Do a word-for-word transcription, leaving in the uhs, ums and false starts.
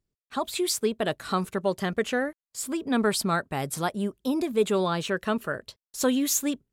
Helps you sleep at a comfortable temperature? Sleep Number smart beds let you individualize your comfort, so you sleep